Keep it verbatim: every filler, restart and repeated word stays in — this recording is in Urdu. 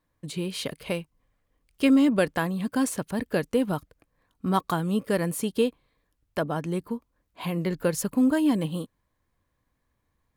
مجھے شک ہے کہ میں برطانیہ کا سفر کرتے وقت مقامی کرنسی کے تبادلے کو ہینڈل کر سکوں گا یا نہیں۔